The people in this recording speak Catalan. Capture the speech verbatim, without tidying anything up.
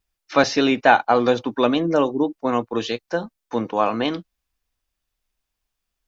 Facilitar el desdoblament del grup o en el projecte, puntualment.